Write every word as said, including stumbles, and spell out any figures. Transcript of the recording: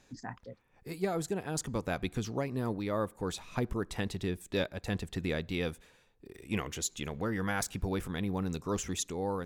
infected. Yeah, I was going to ask about that, because right now we are, of course, hyper attentive, uh, attentive to the idea of, you know, just, you know, wear your mask, keep away from anyone in the grocery store.